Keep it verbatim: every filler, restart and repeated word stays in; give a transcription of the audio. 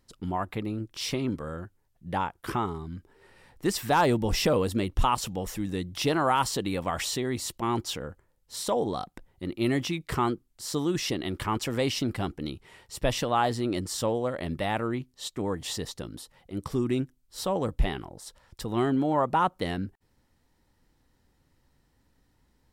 marketing chamber dot com. This valuable show is made possible through the generosity of our series sponsor, SolUp, an energy con- solution and conservation company specializing in solar and battery storage systems, including solar panels. To learn more about them,